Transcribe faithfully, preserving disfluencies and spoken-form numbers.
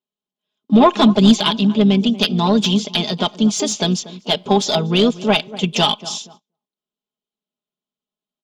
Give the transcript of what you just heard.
More companies are implementing technologies and adopting systems that pose a real threat to jobs.